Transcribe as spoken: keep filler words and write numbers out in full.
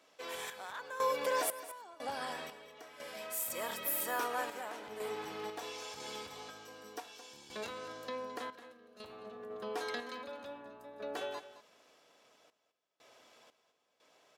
А на утро стало сердце оловянным.